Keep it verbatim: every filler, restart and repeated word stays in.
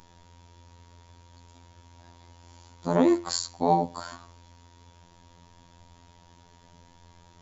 прыг скок